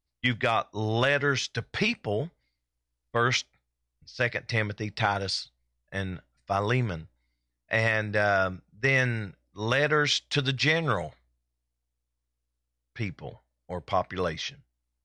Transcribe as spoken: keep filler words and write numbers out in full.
You've got letters to people, First, Second Timothy, Titus, and Philemon. And uh, then letters to the general people or population.